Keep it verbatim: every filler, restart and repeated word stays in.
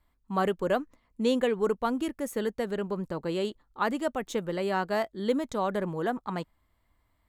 மறுபுறம், நீங்கள் ஒரு பங்கிற்கு செலுத்த விரும்பும் தொகையை அதிகபட்ச விலையாக லிமிட் ஆர்டர் மூலம் அமைக்.